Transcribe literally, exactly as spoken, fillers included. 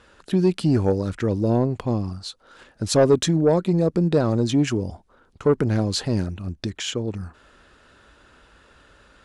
through the keyhole after a long pause, and saw the two walking up and down as usual, Torpenhow's hand on Dick's shoulder.